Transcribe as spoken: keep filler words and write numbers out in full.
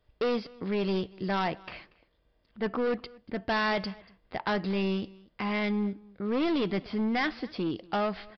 is really like. The good, the bad, the ugly, and really the tenacity of